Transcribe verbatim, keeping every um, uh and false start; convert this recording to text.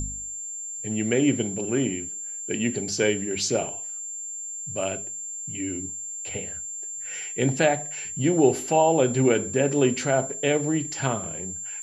And you may even believe that you can save yourself, but you can't. In fact, you will fall into a deadly trap every time